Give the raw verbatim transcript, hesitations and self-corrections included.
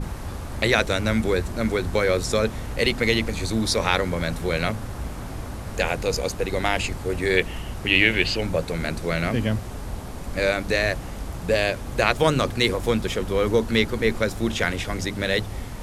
Egyáltalán nem volt, nem volt baj azzal. Erik meg egyébként is az U huszonháromba ment volna. Tehát az, az pedig a másik, hogy, hogy a jövő szombaton ment volna. Igen. De, de, de hát vannak néha fontosabb dolgok, még, még ha ez furcsán is hangzik, mert egy,